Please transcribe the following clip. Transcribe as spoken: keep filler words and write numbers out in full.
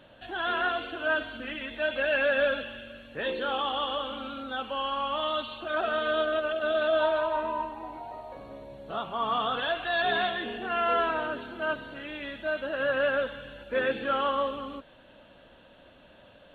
به جان